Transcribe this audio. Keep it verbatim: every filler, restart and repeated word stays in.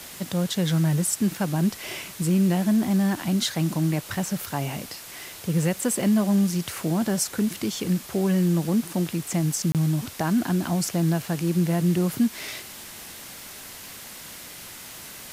Der Deutsche Journalistenverband sehen darin eine Einschränkung der Pressefreiheit. Die Gesetzesänderung sieht vor, dass künftig in Polen Rundfunklizenzen nur noch dann an Ausländer vergeben werden dürfen,